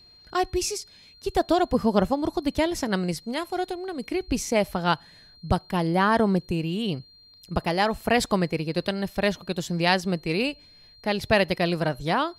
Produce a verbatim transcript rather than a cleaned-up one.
Α, επίσης, κοίτα τώρα που ηχογραφώ μου έρχονται και άλλες αναμνήσεις. Μια φορά όταν ήμουν μικρή, επίσης έφαγα μπακαλιάρο με τυρί. Μπακαλιάρο φρέσκο με τυρί, γιατί όταν είναι φρέσκο και το συνδυάζεις με τυρί, καλησπέρα και καλή βραδιά.